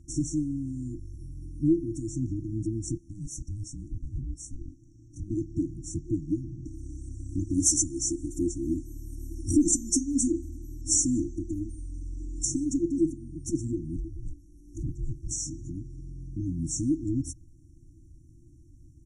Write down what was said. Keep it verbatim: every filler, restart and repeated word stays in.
其实如果在生活当中是彼此关心的同时，那个点是不一样的，那彼此在一起会非常的互相帮助，心有不甘，迁就对方就是有一种感觉不喜欢，那与其如此。